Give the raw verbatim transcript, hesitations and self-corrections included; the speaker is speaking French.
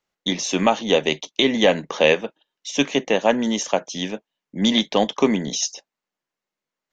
Il se marie avec Éliane Prève, secrétaire administrative, militante communiste.